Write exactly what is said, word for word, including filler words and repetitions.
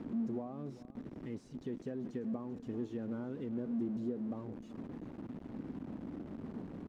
d'Oise, ainsi que quelques banques régionales émettent des billets de banque.